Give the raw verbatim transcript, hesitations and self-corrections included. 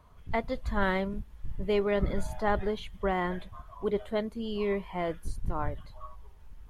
At the time, they were an established brand with a twenty-year head start.